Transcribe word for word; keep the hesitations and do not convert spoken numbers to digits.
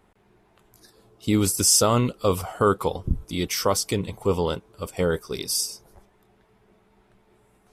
He was the son of Hercle, the Etruscan equivalent of Heracles.